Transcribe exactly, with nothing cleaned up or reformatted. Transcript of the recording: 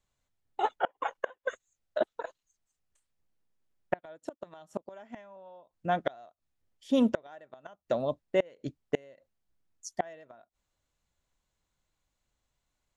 だからちょっと、まあ、そこら辺をなんかヒントがあればなって思って行って使えれば